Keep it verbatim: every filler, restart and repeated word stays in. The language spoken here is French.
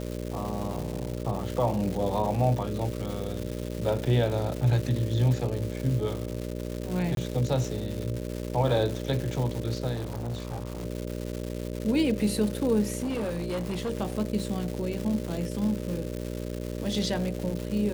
Un- Enfin, je sais pas, on voit rarement, par exemple, euh, Mbappé à la, à la télévision faire une pub, euh, Ouais. quelque chose comme ça. C'est... En vrai, la- toute la culture autour de ça est vraiment différente. Oui, et puis surtout aussi, euh, il y a des choses parfois qui sont incohérentes. Par exemple, euh, moi, j'ai jamais compris